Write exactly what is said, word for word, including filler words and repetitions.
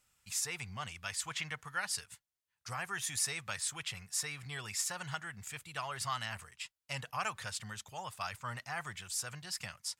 He's saving money by switching to Progressive. Drivers who save by switching save nearly seven hundred fifty dollars on average, and auto customers qualify for an average of seven discounts.